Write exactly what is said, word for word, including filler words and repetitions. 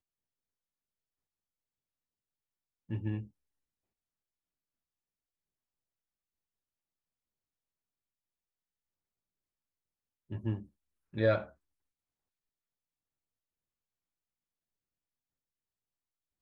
Mhm. Mhm. Ja.